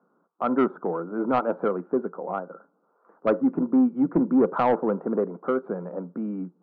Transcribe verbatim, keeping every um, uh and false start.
underscores is not necessarily physical either. Like you can be you can be a powerful, intimidating person and be